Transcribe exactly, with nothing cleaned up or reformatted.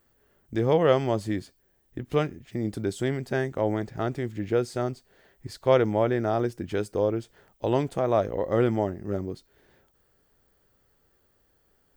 The whole realm was his. He plunged into the swimming tank or went hunting with the Just Sons, Scott and Molly and Alice, the Just Daughters, or long twilight or early morning rambles.